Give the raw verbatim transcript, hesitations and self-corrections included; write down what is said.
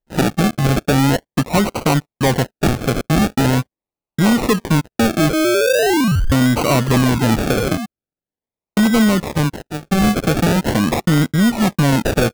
Even though